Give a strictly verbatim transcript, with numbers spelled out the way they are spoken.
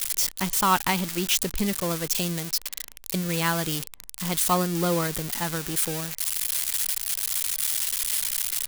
I thought I had reached the pinnacle of attainment. In reality, I had fallen lower than ever before.